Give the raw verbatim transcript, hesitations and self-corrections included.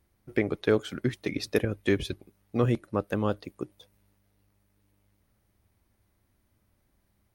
õpingute jooksul ühtegi stereotüüpset nohikmatemaatikut.